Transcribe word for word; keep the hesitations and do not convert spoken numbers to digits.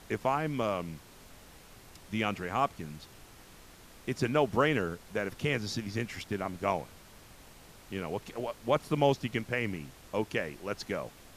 if I'm um, DeAndre Hopkins, it's a no-brainer that if Kansas City's interested, I'm going. You know, what, what, what's the most you can pay me? Okay, let's go.